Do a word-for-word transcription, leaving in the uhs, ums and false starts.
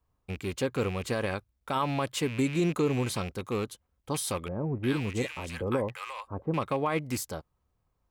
बँकेच्या कर्मचाऱ्याक काम मात्शें बेगीन कर म्हूण सांगतकच तो सगळ्यां हुजीर म्हजेर आड्डलो हाचें म्हाका वायट दिसता.